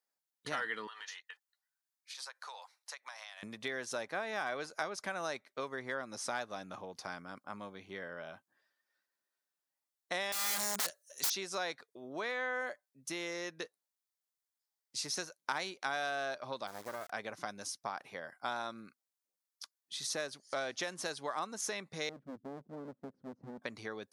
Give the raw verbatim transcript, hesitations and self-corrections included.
Yeah. Target eliminated. She's like, cool, take my hand. And Nadira's like, oh yeah, I was I was kind of like over here on the sideline the whole time. I'm I'm over here. Uh... And she's like, where did... She says, I, uh, hold on, I gotta, I gotta find this spot here. Um, she says, uh, Jen says, we're on the same page. We both want to fix what's happened here with